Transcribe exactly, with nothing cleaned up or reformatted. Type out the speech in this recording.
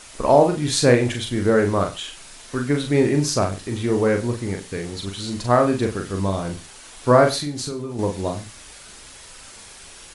But all that you say interests me very much, for it gives me an insight into your way of looking at things, which is entirely different from mine, for I have seen so little of life.